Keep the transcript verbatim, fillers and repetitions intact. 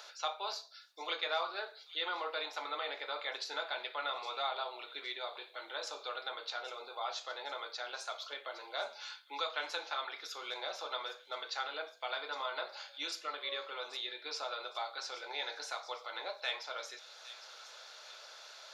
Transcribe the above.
Suppose உங்களுக்கு ஏதாவது EMI monitoring சம்பந்தமா எனக்கு ஏதாவது கிடைச்சதுன்னா கண்டிப்பா நான் முதல்ல ஆளா உங்களுக்கு வீடியோ அப்டேட் பண்றேன். ஸோ தொடர்ந்து நம்ம சேனலை வந்து வாட்ச் பண்ணுங்க, நம்ம சேனலை சப்ஸ்கிரைப் பண்ணுங்க, உங்க ஃப்ரெண்ட்ஸ் அண்ட் ஃபேமிலிக்கு சொல்லுங்க. ஸோ நம்ம நம்ம சேனல்ல பலவிதமான யூஸ்ஃபுல்லான வீடியோக்கள் வந்து இருக்கு. ஸோ அதை வந்து பார்க்க சொல்லுங்க, எனக்கு சப்போர்ட் பண்ணுங்க. தேங்க்ஸ் ஃபார் வாட்சிங்.